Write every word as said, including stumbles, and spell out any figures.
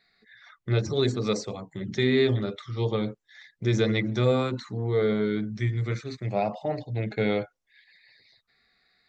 On a toujours des choses à se raconter, on a toujours euh, des anecdotes ou euh, des nouvelles choses qu'on va apprendre. Donc, euh,